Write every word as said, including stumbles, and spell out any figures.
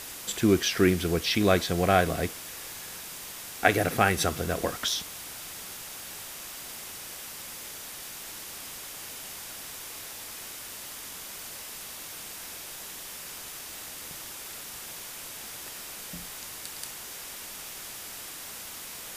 two extremes of what she likes and what I like. I got to find something that works.